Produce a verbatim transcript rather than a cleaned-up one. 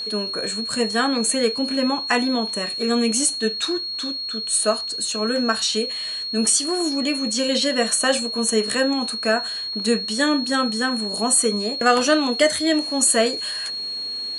Donc je vous préviens, donc c'est les compléments alimentaires. Il en existe de toutes, toutes, toutes sortes sur le marché. Donc si vous, vous voulez vous diriger vers ça, je vous conseille vraiment en tout cas de bien, bien, bien vous renseigner. On va rejoindre mon quatrième conseil.